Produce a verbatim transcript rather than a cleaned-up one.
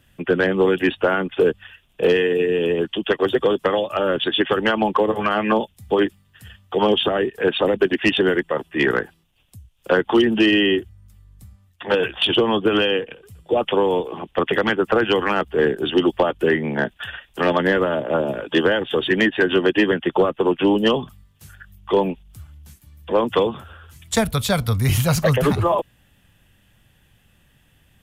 mantenendo le distanze e tutte queste cose, però eh, se ci fermiamo ancora un anno poi, come lo sai, eh, sarebbe difficile ripartire. Eh, quindi eh, ci sono delle quattro, praticamente tre giornate sviluppate in, in una maniera eh, diversa. Si inizia giovedì ventiquattro giugno con... Pronto? Certo, certo, ti ascolto. No.